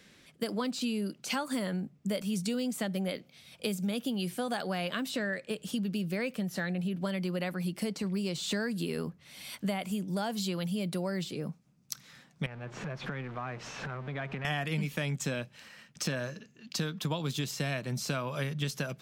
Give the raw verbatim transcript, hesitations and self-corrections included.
that once you tell him that he's doing something that is making you feel that way, I'm sure it, he would be very concerned, and he'd want to do whatever he could to reassure you that he loves you and he adores you. Man, that's that's great advice. I don't think I can add anything to to to, to what was just said. And so uh, just to